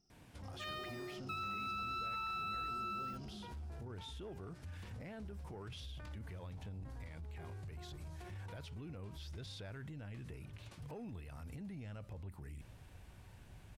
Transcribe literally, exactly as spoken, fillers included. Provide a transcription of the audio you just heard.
Oscar Peterson, Dave Brubeck, Mary Lou Williams, Horace Silver, and of course, Duke Ellington and Count Basie. That's Blue Notes this Saturday night at eight, only on Indiana Public Radio.